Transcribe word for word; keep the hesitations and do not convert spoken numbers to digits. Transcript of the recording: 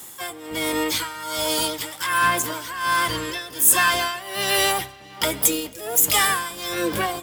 And hide, her eyes will hide another desire, a deep blue sky embrace.